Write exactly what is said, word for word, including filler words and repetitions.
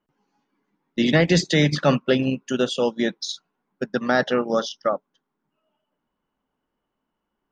The United States complained to the Soviets, but the matter was dropped.